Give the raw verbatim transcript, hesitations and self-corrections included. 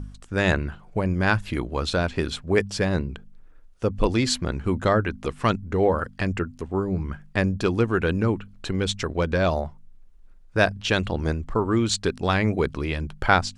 Then, when Matthew was at his wit's end, the policeman who guarded the front door entered the room and delivered a note to Mister Waddell. That gentleman perused it languidly and passed